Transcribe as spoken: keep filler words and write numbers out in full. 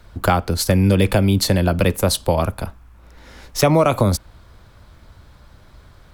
bucato, stendendo le camicie nella brezza sporca. Siamo ora con